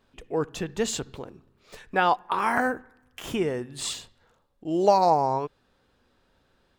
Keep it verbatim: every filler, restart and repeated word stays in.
or to discipline. Now, our kids long